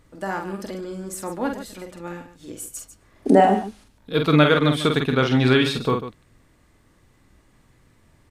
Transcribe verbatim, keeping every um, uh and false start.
да, внутренняя несвобода все этого есть. Да. Это, наверное, все-таки даже не зависит от